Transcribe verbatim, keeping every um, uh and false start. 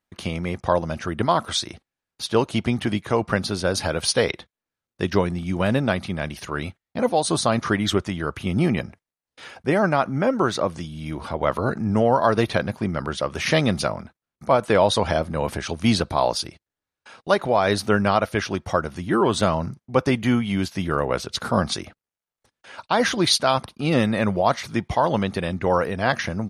became a parliamentary democracy, still keeping to the co-princes as head of state. They joined the U N in nineteen ninety-three and have also signed treaties with the European Union. They are not members of the E U, however, nor are they technically members of the Schengen zone, but they also have no official visa policy. Likewise, they're not officially part of the Eurozone, but they do use the euro as its currency. I actually stopped in and watched the parliament in Andorra in action